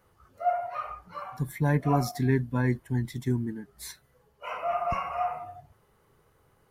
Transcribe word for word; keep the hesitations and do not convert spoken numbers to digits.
The flight was delayed by twenty-two minutes.